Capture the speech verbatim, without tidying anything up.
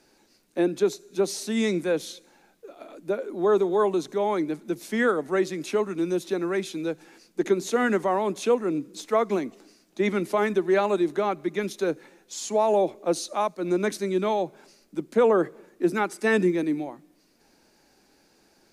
And just, just seeing this, uh, the, where the world is going, the, the fear of raising children in this generation, the, the concern of our own children struggling to even find the reality of God begins to swallow us up. And the next thing you know, the pillar is not standing anymore.